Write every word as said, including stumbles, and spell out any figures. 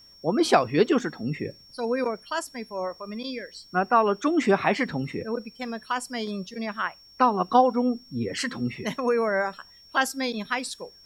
我们小学就是同学。So we were classmates for for many years. 那到了中学还是同学。We became a classmate in junior high. 到了高中也是同学。We were classmates in high school.